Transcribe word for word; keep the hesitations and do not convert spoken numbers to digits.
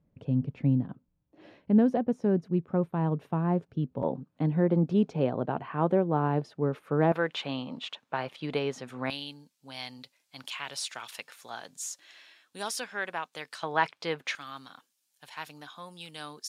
King Katrina. In those episodes, we profiled five people and heard in detail about how their lives were forever changed by a few days of rain, wind, and catastrophic floods. We also heard about their collective trauma of having the home you know